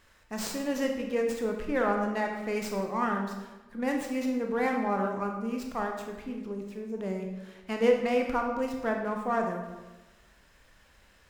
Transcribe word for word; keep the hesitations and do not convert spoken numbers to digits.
As soon as it begins to appear on the neck, face, or arms, commence using the bran water on these parts repeatedly through the day, and it may probably spread no farther.